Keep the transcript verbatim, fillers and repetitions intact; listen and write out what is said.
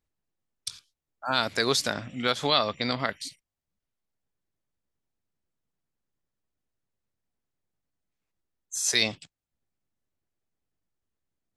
Ah, ¿te gusta? ¿Lo has jugado, Kingdom Hearts? Sí.